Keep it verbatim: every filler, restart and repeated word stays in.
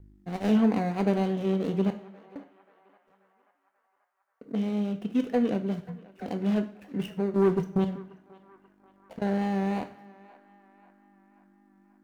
عيالهم أو العَدَلة اللي هي ييجي لها آآ كتير أوي قبلها، يعني قبلها بشهور وبسنين ف